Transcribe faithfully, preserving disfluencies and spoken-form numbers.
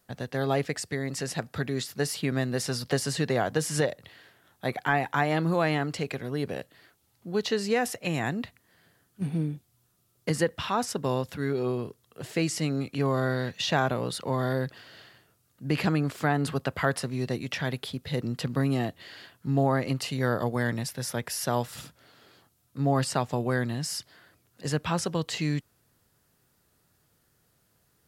that their life experiences have produced this human. This is this is who they are. This is it. Like, I, I am who I am, take it or leave it. Which is yes, and mm-hmm. is it possible through facing your shadows or becoming friends with the parts of you that you try to keep hidden to bring it more into your awareness, this like self, more self-awareness? Is it possible to